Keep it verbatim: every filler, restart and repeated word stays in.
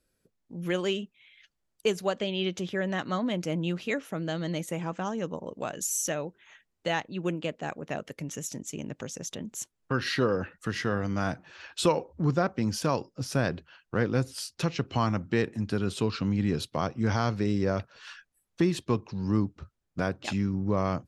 really is what they needed to hear in that moment. And you hear from them and they say how valuable it was. So that you wouldn't get that without the consistency and the persistence. For sure, for sure on that. So with that being said, right, let's touch upon a bit into the social media spot. You have a uh, Facebook group that yep. you uh,